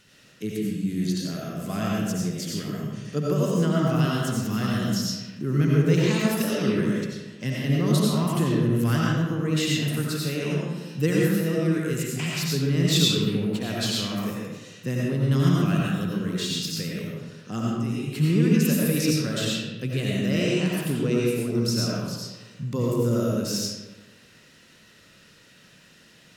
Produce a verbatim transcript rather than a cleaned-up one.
if you used uh, violence against Rome. But both nonviolence and violence, remember, they have a failure rate. And, and most often when violent liberation efforts fail, their failure is exponentially more catastrophic than when nonviolent liberations fail. Um, the communities that face oppression, again, they have to weigh for themselves both the